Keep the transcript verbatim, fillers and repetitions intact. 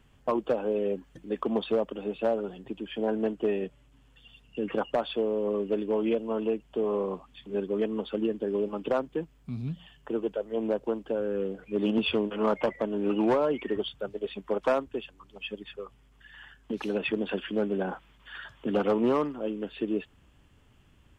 pautas de, de cómo se va a procesar institucionalmente el traspaso del gobierno electo, del gobierno saliente al gobierno entrante. Uh-huh. Creo que también da cuenta de, del inicio de una nueva etapa en el Uruguay, y creo que eso también es importante. Ya ayer hizo declaraciones al final de la de la reunión. Hay una serie